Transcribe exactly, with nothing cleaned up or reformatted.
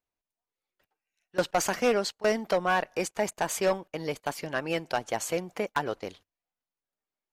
Los pasajeros pueden tomar esta estación en el estacionamiento adyacente al hotel.